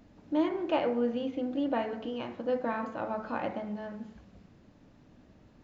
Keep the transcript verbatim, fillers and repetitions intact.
men get woozy simply by looking at photographs of our court attendance